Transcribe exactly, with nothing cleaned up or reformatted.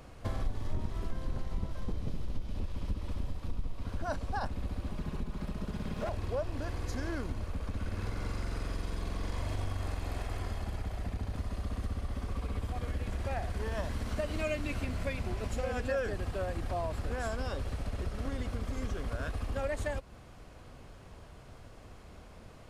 That one bit too. Are you following these back? Yeah. Don't you know they're nicking people? The turn yeah, I do. The dirty bastards. Yeah, I know. It's really confusing, that. No, that's how.